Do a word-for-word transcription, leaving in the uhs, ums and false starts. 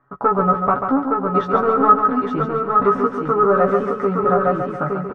Оковано в порту, и что на его открытии присутствовала российская императрица.